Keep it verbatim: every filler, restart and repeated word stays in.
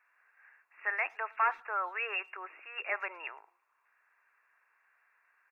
Select the faster way to Sea Avenue.